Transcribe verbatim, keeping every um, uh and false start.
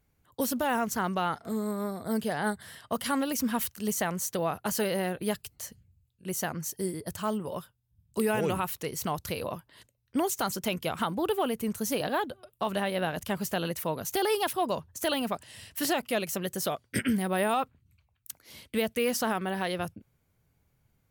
Och så börjar han så han bara uh, okay, uh. och han har liksom haft licens då, alltså uh, jaktlicens i ett halvår. Och jag har ändå Oj. haft det i snart tre år. Någonstans så tänker jag, han borde vara lite intresserad av det här geväret, kanske ställa lite frågor. Ställa inga frågor, ställa inga frågor. Försöker jag liksom lite så. Jag bara, ja, du vet det är så här med det här geväret.